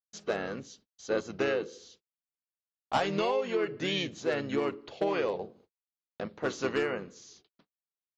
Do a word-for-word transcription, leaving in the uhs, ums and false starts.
stanza says this: I know your deeds and your toil and perseverance,